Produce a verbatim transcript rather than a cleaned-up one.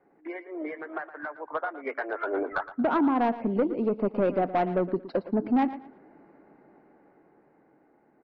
የመማር ፍላጎት በጣም እየቀነሰ ነው። በአማራ ክልል እየተካሄደ ባለው ግጭት ምክንያት